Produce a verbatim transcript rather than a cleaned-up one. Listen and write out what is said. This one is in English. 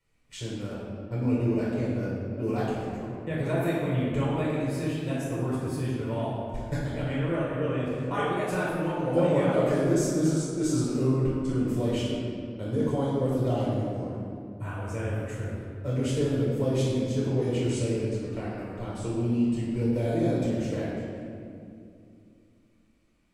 Shouldn't, uh, I'm gonna do what I can to do what I can control. Yeah, because I think when you don't make a decision, that's the worst decision of all. I mean, it really, it really is. All right, we got time for one more. One more. Okay, this, this is this is an ode to inflation. A nickel ain't worth a dime anymore. Wow, is that ever true? Understand that inflation can chip away at your savings and retirement over time, so we need to build that into your strategy.